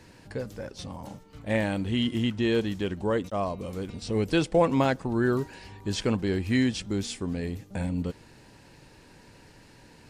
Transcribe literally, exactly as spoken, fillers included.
cut that song. And he, he did. He did a great job of it. And so at this point in my career, it's going to be a huge boost for me. And